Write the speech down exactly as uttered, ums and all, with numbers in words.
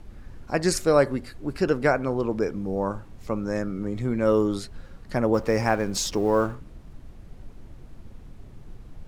I just feel like we we could have gotten a little bit more from them. I mean, who knows kind of what they had in store.